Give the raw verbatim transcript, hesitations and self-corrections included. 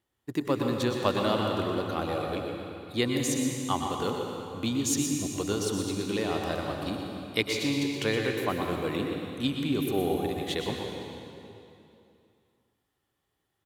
രണ്ടായിരത്തി പതിനഞ്ച് പതിനാറ് മുതലുള്ള കാലയളവിൽ എൻ എസ് ഇ അമ്പത്, ബി എസ് ഇ മുപ്പത് സൂചികകളെ ആധാരമാക്കി എക്സ്ചേഞ്ച് ട്രേഡഡ് ഫണ്ടുകൾ വഴി ഇ പി എഫ് ഒ ഓഹരി നിക്ഷേപം